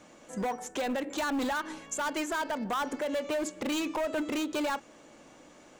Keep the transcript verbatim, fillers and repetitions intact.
Box के अंदर क्या मिला, साथ ही साथ अब बात कर लेते हैं उस ट्री को। तो ट्री के लिए आप